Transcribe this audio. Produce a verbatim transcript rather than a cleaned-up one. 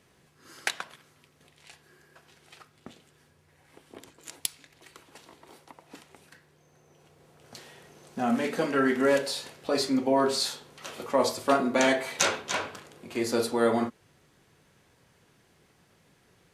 Now I may come to regret placing the boards across the front and back in case that's where I want